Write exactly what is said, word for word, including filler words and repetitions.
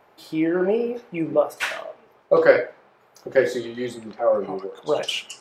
hear me, you must come. Okay. Okay, so you're using the power of your words. Right.